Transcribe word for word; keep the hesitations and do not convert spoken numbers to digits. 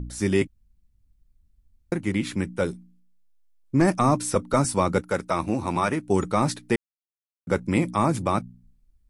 जिले गिरीश मित्तल। मैं आप सबका स्वागत करता हूं हमारे पॉडकास्ट गत में। आज बात